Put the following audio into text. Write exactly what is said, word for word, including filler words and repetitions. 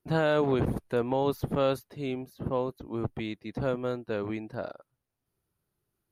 The winner with the most first-team votes will be determined the winner.